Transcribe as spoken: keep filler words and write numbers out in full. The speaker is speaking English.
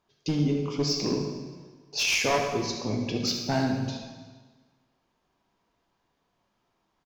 Tea in crystal. The shop is going to expand.